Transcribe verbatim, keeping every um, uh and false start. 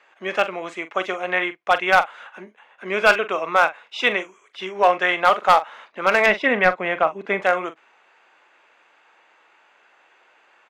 အမျိုးသားဒီမိုကရေစီဖွဲ့ချုပ် N L D ပါတီကအမျိုးသားလွှတ်တော်အမတ်ရှစ်နေကြီးဦးအောင်သိန်းနောက်တစ်ခါမြန်မာနိုင်ငံရှစ်နေများကွန်ရက်ကဦးသိန်းတန်းဦးတို့